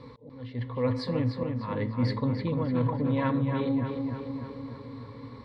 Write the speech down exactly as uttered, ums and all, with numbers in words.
una circolazione informale discontinua in alcuni ambiti